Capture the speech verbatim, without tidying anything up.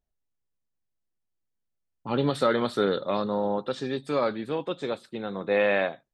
あります、あります。あの、私実はリゾート地が好きなので、